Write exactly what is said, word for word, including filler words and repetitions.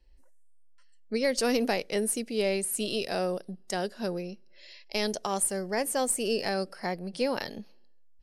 We are joined by N C P A C E O Doug Hoey and also Red Cell C E O Craig McEwen.